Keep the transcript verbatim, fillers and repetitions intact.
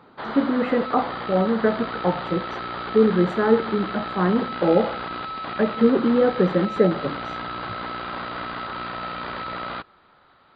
Distribution of pornographic objects will result in a fine or a two-year prison sentence.